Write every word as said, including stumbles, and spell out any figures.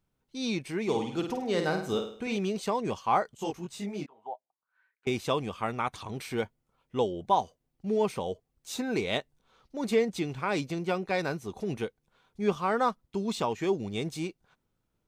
一直有一个中年男子对一名小女孩做出亲密动作，给小女孩拿糖吃，搂抱、摸手、亲脸。目前警察已经将该男子控制。女孩呢读小学五年级，